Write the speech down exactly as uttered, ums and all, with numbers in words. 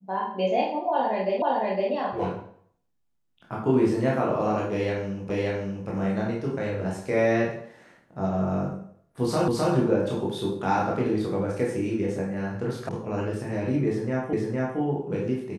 Apa? Biasanya kamu olahraganya olahraganya apa? Aku biasanya kalau olahraga yang kayak yang permainan itu kayak basket, eh futsal, futsal juga cukup suka, tapi lebih suka basket sih biasanya. Terus kalau olahraga sehari biasanya aku biasanya aku weightlifting.